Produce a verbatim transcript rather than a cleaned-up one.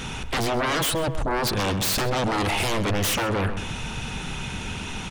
As he rose from the pool's edge, suddenly laid a hand on his shoulder.